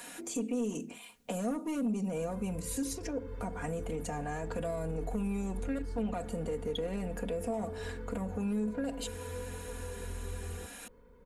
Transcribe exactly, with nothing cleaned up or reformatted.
팁이 에어비앤비는 에어비앤비 수수료가 많이 들잖아. 그런 공유 플랫폼 같은 데들은. 그래서 그런 공유 플랫